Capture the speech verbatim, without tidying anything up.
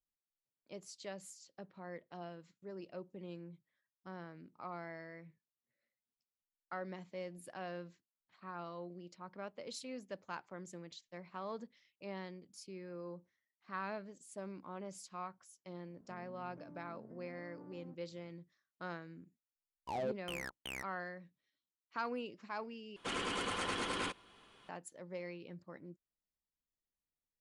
it's just a part of really opening um, our, our methods of how we talk about the issues, the platforms in which they're held, and to have some honest talks and dialogue about where we envision, um, you know, our, how we, how we, that's a very important